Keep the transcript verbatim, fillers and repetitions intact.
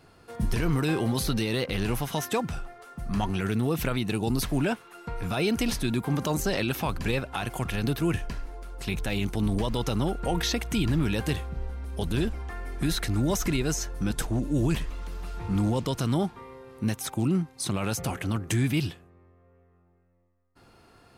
Drømmer du om å studere eller å få fast jobb? Mangler du noe fra videregående skole? Veien til studiekompetanse eller fagbrev er kortere enn du tror. Klikk deg inn på noa punktum no og sjekk dine muligheter. Og du, husk NOA skrives med to ord. noa punktum no, nettskolen som lar deg starte når du vil.